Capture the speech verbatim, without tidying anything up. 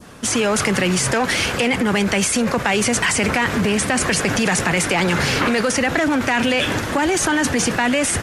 C E Os que entrevistó en noventa y cinco países acerca de estas perspectivas para este año. Y me gustaría preguntarle cuáles son las principales